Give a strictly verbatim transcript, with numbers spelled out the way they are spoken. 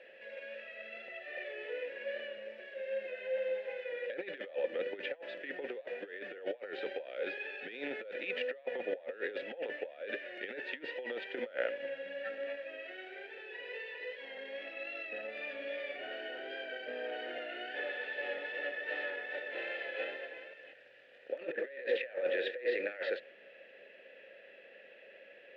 Any development which helps people to upgrade their water supplies means that each drop of water is multiplied in its usefulness to man. One of the greatest challenges facing our society